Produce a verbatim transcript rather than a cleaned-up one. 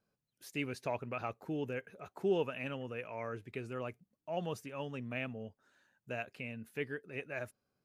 Steve was talking about how cool they're a cool of an animal they are is because they're like almost the only mammal that can figure they that have